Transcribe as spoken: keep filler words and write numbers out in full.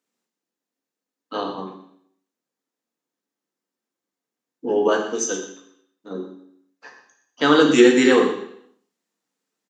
हाँ, हाँ। वो बात तो सच हाँ। क्या मतलब धीरे-धीरे हो